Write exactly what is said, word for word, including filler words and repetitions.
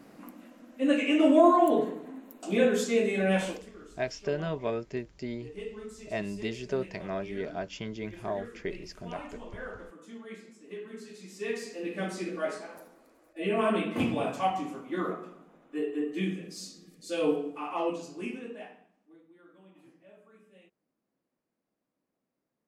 In the, in the world, we understand the international external volatility and digital technology are changing how trade is conducted. America for two reasons: to hit Route sixty-six and to come see the price battle. And you know how many people I've talked to from Europe that, that do this. So I, I will just leave it at that.